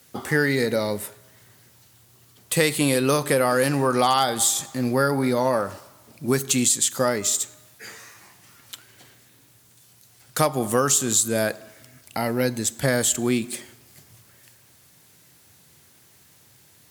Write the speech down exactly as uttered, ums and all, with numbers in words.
period of taking a look at our inward lives and where we are with Jesus Christ. A couple verses that I read this past week.